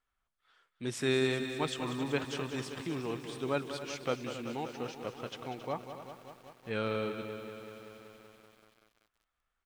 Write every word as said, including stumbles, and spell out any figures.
Mais c'est moi sur l'ouverture d'esprit où j'aurais plus de mal parce que je suis pas musulman, tu vois, je suis pas pratiquant ou quoi. Et euh,